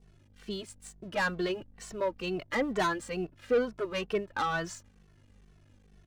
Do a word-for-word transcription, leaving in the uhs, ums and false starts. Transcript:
Feasts, gambling, smoking, and dancing filled the vacant hours.